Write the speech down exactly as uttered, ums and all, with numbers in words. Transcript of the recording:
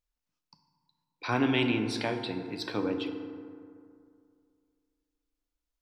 Panamanian Scouting is coeducational.